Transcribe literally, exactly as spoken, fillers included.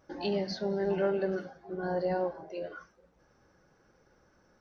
Y asume el rol de madre adoptiva.